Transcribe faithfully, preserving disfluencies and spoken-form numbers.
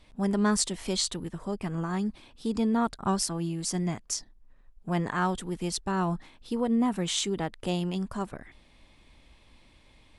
When the master fished with hook and line, he did not also use a net. When out with his bow, he would never shoot at game in cover.